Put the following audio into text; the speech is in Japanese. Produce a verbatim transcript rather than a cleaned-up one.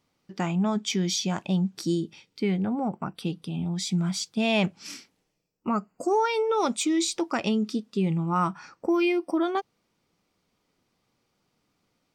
舞台の中止や延期というのも、まあ、経験をしまして、まあ、公演の中止とか延期っていうのは、こういうコロナ